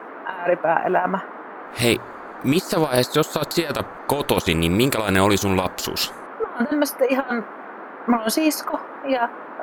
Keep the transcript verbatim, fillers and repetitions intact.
ääripääelämä. Hei, missä vaiheessa, jos sä oot sieltä kotoisin, niin minkälainen oli sun lapsuus? Mä oon tämmöistä ihan, mä oon sisko ja